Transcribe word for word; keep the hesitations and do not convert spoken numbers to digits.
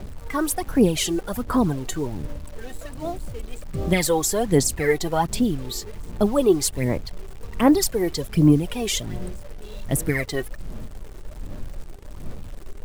comes the creation of a common tool. There's also the spirit of our teams, a winning spirit, and a spirit of communication, a spirit of